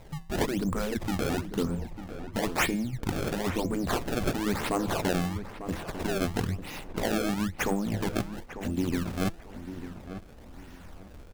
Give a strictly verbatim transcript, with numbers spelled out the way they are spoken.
Watching the birds and birds of watching or going up in the sun's home, all you join and leading.